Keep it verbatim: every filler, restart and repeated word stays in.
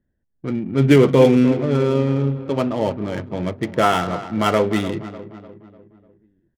มันมันอยู่ตรง เอ่อ ตะวันออกหน่อยของแอฟริกาครับ มาลาวี